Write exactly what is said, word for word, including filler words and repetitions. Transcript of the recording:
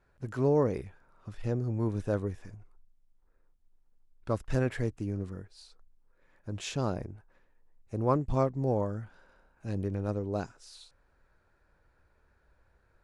The glory of him who moveth everything doth penetrate the universe, and shine in one part more and in another less.